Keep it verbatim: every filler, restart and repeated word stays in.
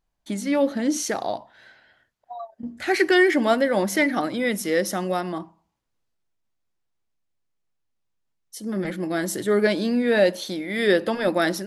体积又很小。它是跟什么那种现场的音乐节相关吗？基本没什么关系，就是跟音乐、体育都没有关系。